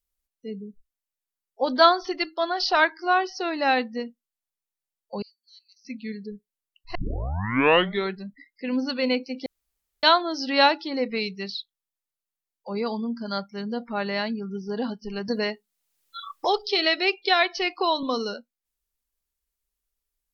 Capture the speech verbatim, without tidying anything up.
dedi. O dans edip bana şarkılar söylerdi. Oya'nın annesi güldü. Rüya gördün. Kırmızı benekli yalnız rüya kelebeğidir. Oya onun kanatlarında parlayan yıldızları hatırladı ve o kelebek gerçek olmalı.